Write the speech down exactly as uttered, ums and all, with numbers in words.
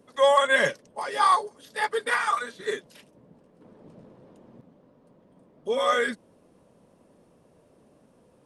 What's going on? Why y'all stepping down and shit? Boys.